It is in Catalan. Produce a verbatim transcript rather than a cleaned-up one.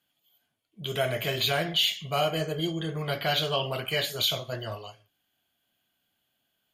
Durant aquells anys va haver de viure en una casa del marquès de Cerdanyola.